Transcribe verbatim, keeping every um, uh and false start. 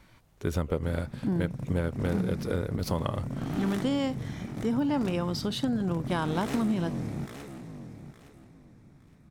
Till exempel med, mm. med, med, med, ett, med sådana. Ja, men det, det håller jag med om. Så känner nog alla att man hela